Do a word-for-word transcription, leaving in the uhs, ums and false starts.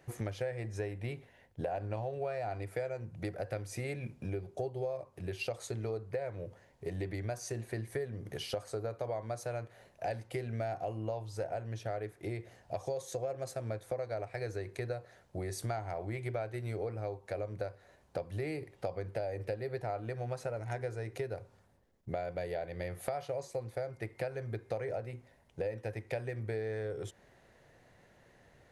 في مشاهد زي دي، لان هو يعني فعلا بيبقى تمثيل للقدوة للشخص اللي قدامه اللي بيمثل في الفيلم. الشخص ده طبعا مثلا قال كلمة، قال لفظ، قال مش عارف ايه، اخوه الصغير مثلا ما يتفرج على حاجة زي كده ويسمعها ويجي بعدين يقولها والكلام ده. طب ليه؟ طب انت انت ليه بتعلمه مثلا حاجة زي كده؟ ما ما- يعني ما ينفعش اصلا، فاهم، تتكلم بالطريقة دي. لا، انت تتكلم ب